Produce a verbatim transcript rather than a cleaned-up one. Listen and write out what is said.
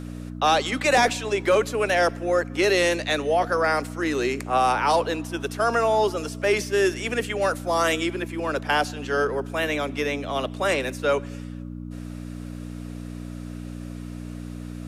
Uh, you could actually go to an airport, get in, and walk around freely uh, out into the terminals and the spaces, even if you weren't flying, even if you weren't a passenger or planning on getting on a plane. And so